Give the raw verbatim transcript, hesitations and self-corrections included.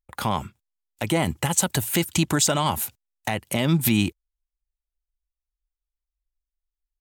dot com. Again, that's up to fifty percent off at M V.